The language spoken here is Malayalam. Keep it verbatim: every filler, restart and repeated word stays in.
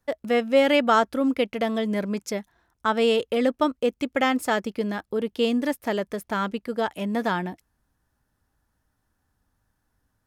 വെവ്വേറെ ബാത്ത്റൂം കെട്ടിടങ്ങൾ നിർമ്മിച്ച് അവയെ എളുപ്പം എത്തിപ്പെടാൻ സാധിക്കുന്ന ഒരു കേന്ദ്രസ്ഥലത്ത് സ്ഥാപിക്കുക എന്നതാണ്